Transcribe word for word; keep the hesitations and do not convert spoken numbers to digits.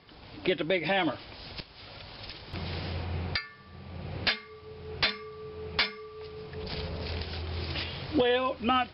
Get the big hammer. Well, not